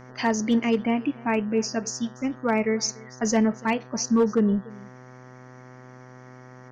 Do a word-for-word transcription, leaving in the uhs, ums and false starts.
It has been identified by subsequent writers as a Nephite cosmogony.